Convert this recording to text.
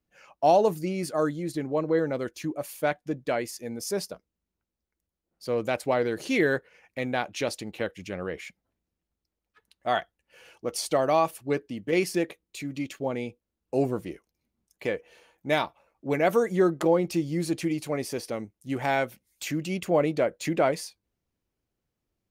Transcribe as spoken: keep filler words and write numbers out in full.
All of these are used in one way or another to affect the dice in the system. So that's why they're here and not just in character generation. All right, let's start off with the basic two D twenty overview. Okay, now, whenever you're going to use a two D twenty system, you have two D twenty, two dice,